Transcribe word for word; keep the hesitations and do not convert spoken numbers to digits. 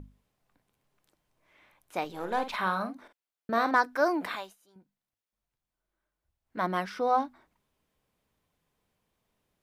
在游乐场，妈妈更开心。妈妈说：“